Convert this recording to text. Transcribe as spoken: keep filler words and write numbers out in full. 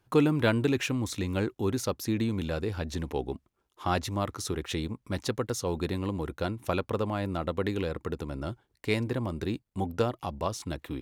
ഇക്കൊല്ലം രണ്ട് ലക്ഷം മുസ്ലീങ്ങൾ ഒരു സബ്സിഡിയുമില്ലാതെ ഹജ്ജിന് പോകും. ഹാജിമാർക്ക് സുരക്ഷയും മെച്ചപ്പെട്ട സൗകര്യങ്ങളും ഒരുക്കാൻ ഫലപ്രദമായ നടപടികളേർപ്പെടുത്തുമെന്ന് കേന്ദ്ര മന്ത്രി മുഖ്താർ അബ്ബാസ് നഖ്വി